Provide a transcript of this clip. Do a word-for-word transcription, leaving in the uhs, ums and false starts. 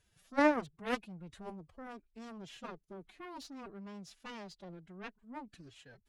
Flare is braking between the port and the ship, though curiously it remains fast on a direct route to the ship.